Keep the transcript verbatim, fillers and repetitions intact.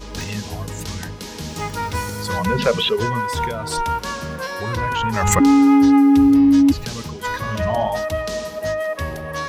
in our fire. So on this episode, we're going to discuss what is actually in our fire. These chemicals coming off